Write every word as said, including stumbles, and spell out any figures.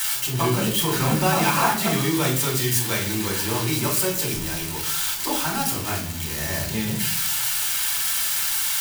아, 그렇죠. 명단이 아주 여유가 있어질 수가 있는 거죠. 이게 역설적인 이야기고 또 하나 더 가는 게 예.